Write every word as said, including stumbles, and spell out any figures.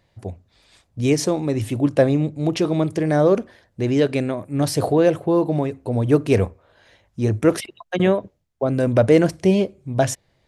po. Y eso me dificulta a mí mu- mucho como entrenador debido a que no, no se juega el juego como, como yo quiero. Y el próximo año, cuando Mbappé no esté, va a ser